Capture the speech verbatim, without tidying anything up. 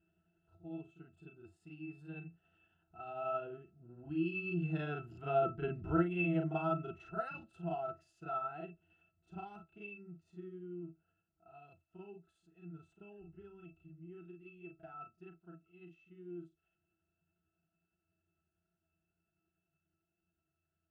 closer to the season. Uh, we have uh, been bringing him on the Trail Talk side, talking to uh, folks in the snowmobiling community about different issues.